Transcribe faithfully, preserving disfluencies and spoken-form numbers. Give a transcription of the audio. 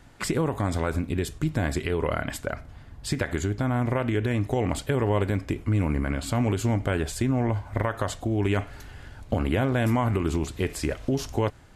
Miksi eurokansalaisen edes pitäisi euroäänestää? Sitä kysyy tänään Radio Dayn kolmas eurovaalitentti. Minun nimeni on Samuli Suompää ja sinulla, rakas kuulija, on jälleen mahdollisuus etsiä uskoa